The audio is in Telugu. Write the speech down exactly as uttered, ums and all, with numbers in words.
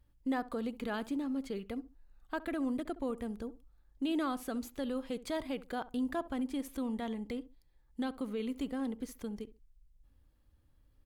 నా కొలీగ్ రాజీనామా చేయటం, అక్కడ ఉండకపోవటంతో నేను ఆ సంస్థలో హెచ్ఆర్ హెడ్గా ఇంకా పని చేస్తూ ఉండాలంటే నాకు వెలితిగా అనిపిస్తుంది.